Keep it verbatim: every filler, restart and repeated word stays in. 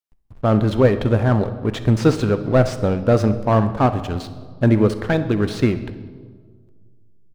found his way to the hamlet, which consisted of less than a dozen farm cottages, and he was kindly received.